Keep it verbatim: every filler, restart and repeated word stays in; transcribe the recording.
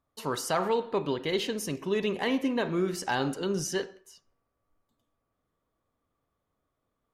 for several publications including Anything That Moves and Unzipped.